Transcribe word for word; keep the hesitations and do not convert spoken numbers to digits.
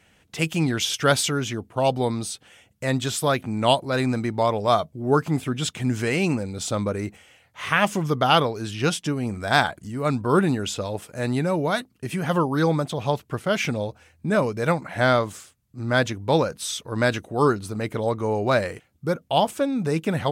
taking your stressors, your problems, and just like not letting them be bottled up, working through just conveying them to somebody. Half of the battle is just doing that. You unburden yourself. And you know what? If you have a real mental health professional, no, they don't have magic bullets or magic words that make it all go away. But often they can help